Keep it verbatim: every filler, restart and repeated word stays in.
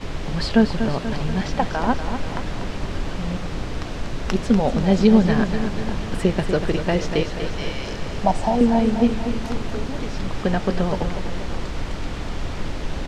面白いことありましたか？いつも同じような生活を繰り返して、まあ幸いね、酷なことを